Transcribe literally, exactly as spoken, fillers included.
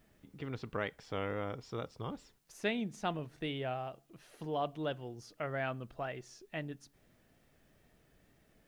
giving us a break, so uh, so that's nice. Seen some of the uh, flood levels around the place, and it's